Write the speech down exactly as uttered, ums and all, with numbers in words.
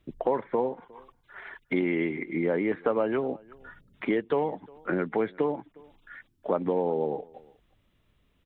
corzo, y, y ahí estaba yo, quieto, en el puesto, cuando